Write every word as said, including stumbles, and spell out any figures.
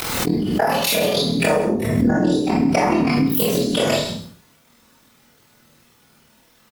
and vibrating gold, money and diamond physically.